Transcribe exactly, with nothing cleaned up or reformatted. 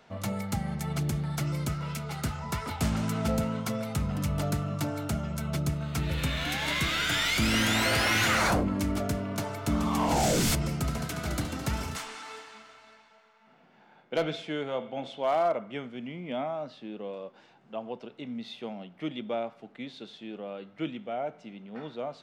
Mesdames, Messieurs, bonsoir, bienvenue hein, sur, euh, dans votre émission Joliba Focus sur euh, Joliba T V News. Hein.